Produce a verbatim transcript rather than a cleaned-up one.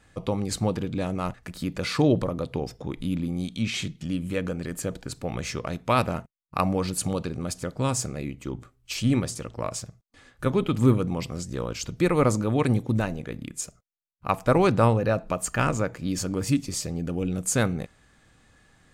Потом, не смотрит ли она какие-то шоу про готовку или не ищет ли веган-рецепты с помощью айпада, а может смотрит мастер-классы на YouTube. Чьи мастер-классы? Какой тут вывод можно сделать? Что первый разговор никуда не годится. А второй дал ряд подсказок, и, согласитесь, они довольно ценные.